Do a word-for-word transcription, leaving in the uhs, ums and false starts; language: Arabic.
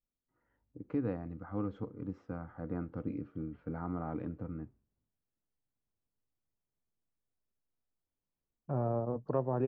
كده يعني بحاول أسوق لسه حاليا طريقي في ال- في العمل على الإنترنت. آه برافو عليك.